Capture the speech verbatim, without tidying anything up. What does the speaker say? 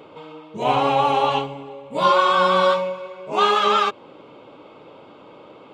Wah, wah, wah.